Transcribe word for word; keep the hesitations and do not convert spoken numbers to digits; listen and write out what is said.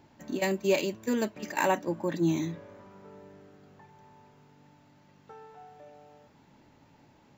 yang dia itu lebih ke alat ukurnya.